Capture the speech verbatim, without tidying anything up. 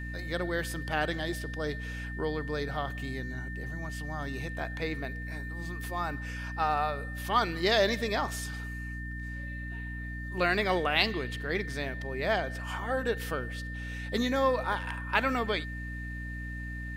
You got to wear some padding. I used to play rollerblade hockey, and uh, every once in a while you hit that pavement, and it wasn't fun. Uh, fun, yeah, anything else? Learning a language, great example. Yeah, it's hard at first. And you know, I, I don't know about you.